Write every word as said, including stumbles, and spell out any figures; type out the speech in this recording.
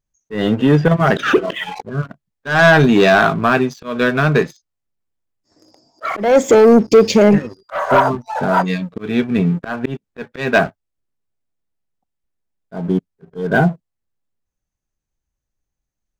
Thank you so much. Yeah. Dalia Marisol Hernandez. Present, teacher. So, Dalia, good evening. David Cepeda. David Cepeda.